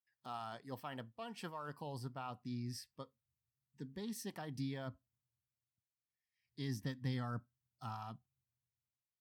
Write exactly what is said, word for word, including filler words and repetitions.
Uh, you'll find a bunch of articles about these, but the basic idea is that they are uh,